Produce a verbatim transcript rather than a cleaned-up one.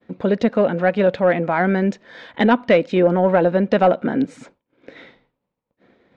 political and regulatory environment and update you on all relevant developments.